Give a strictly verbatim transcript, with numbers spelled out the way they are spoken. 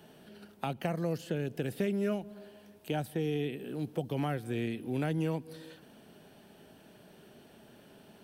a Carlos Treceño, que hace un poco más de un año